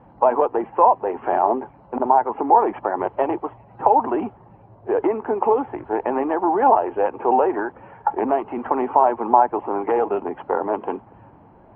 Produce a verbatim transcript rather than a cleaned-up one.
by what they thought they found in the Michelson-Morley experiment, and it was totally uh, inconclusive, and they never realized that until later in nineteen twenty-five when Michelson and Gale did an experiment, and